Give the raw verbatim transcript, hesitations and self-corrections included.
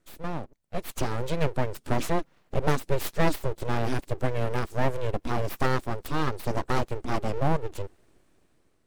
Well, it's challenging and brings pressure. It must be stressful to know you have to bring in enough revenue to pay the staff on time so that they can pay their mortgage and